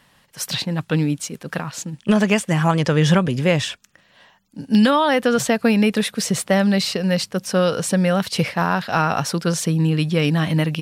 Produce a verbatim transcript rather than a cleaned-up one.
Je to strašně naplňující, je to krásné. No tak jasně, hlavně to víš robiť, vieš. No, ale je to zase jako jiný trošku systém, než, než to, co jsem měla v Čechách a, a jsou to zase jiný lidi a jiná energie.